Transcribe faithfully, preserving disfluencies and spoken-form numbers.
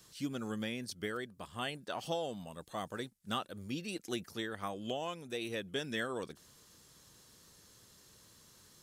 Human remains buried behind a home on a property. Not immediately clear how long they had been there or the